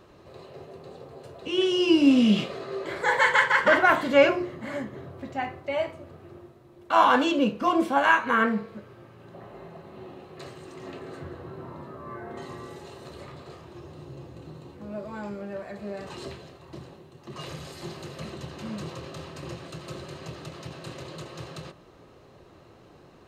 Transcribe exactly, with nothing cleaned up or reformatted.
Eee! What do I have to do? Protect it. Oh, I need me gun for that, man. Look around with it everywhere.